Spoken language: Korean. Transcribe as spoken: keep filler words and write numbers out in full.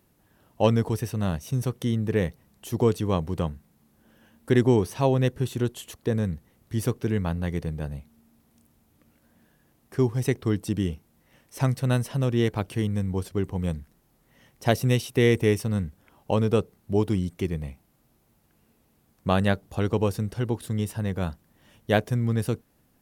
어느 곳에서나 신석기인들의 주거지와 무덤, 그리고 사원의 표시로 추측되는 비석들을 만나게 된다네. 그 회색 돌집이 상처난 산허리에 박혀있는 모습을 보면 자신의 시대에 대해서는 어느덧 모두 잊게 되네. 만약 벌거벗은 털복숭이 사내가 얕은 문에서